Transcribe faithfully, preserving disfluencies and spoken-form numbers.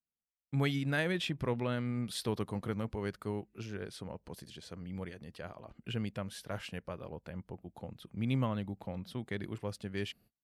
Môj najväčší problém s touto konkrétnou poviedkou, že som mal pocit, že sa mimoriadne ťahala. Že mi tam strašne padalo tempo ku koncu. Minimálne ku koncu, kedy už vlastne vieš,